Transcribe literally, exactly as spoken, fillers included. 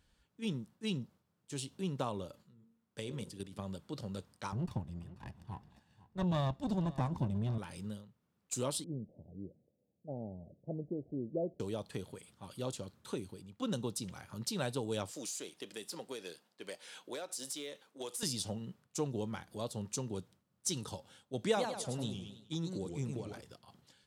运运就是运到了北美这个地方的不同的港口里面来。好，那么不同的港口里面来呢，主要是运茶叶。那他们就是要求要退回，好，要求要退回，你不能够进来，好，你进来之后我也要付税，对不对？这么贵的，对不对？我要直接我自己从中国买，我要从中国进口，我不要从你英国运过来的啊。